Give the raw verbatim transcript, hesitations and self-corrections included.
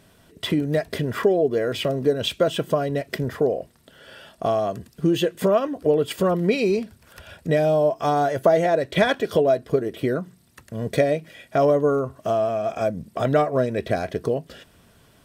to net control there, so I'm going to specify net control. Um, who's it from? Well, it's from me. Now, uh, if I had a tactical, I'd put it here. Okay. However, uh, I'm, I'm not running a tactical.